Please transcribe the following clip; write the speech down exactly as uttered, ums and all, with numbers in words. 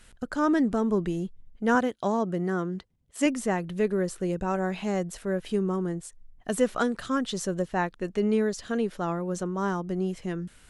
A common bumblebee, not at all benumbed, zigzagged vigorously about our heads for a few moments, as if unconscious of the fact that the nearest honey flower was a mile beneath him.